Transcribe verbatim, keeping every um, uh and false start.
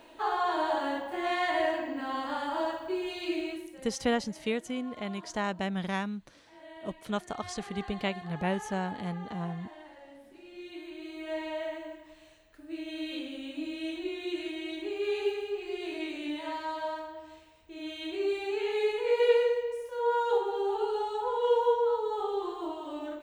Het is twintig veertien en ik sta bij mijn raam. Op, vanaf de achtste verdieping kijk ik naar buiten en um,